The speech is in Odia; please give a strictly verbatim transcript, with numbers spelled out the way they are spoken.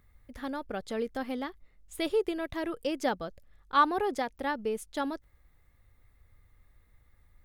ଧାନ ପ୍ରଚଳିତ ହେଲା, ସେହିଦିନଠାରୁ ଏ ଯାବତ୍ ଆମର ଯାତ୍ରା ବେଶ ଚମତ୍କାର